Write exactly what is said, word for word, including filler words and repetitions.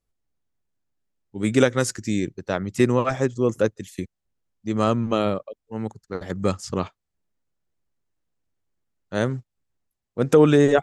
وبيجي لك ناس كتير بتاع ميتين واحد تفضل تقتل فيه. دي مهمة أكتر مهمة كنت بحبها الصراحة. فاهم؟ وانت قول لي ايه